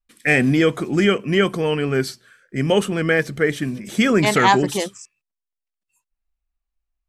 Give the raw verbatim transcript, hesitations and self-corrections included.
and neo neo neocolonialist emotional emancipation healing and circles. Advocates.